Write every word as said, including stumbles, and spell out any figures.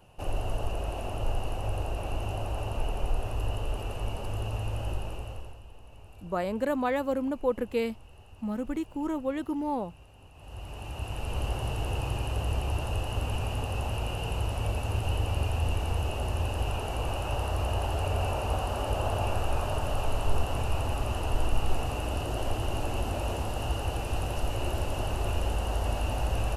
பயங்கர மழை வரும்னு போட்டிருக்கே, மறுபடி கூரை ஒழுகுமோ?